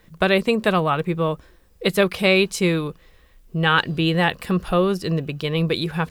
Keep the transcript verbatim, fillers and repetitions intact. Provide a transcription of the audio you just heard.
But I think that a lot of people, it's okay to not be that composed in the beginning, but you have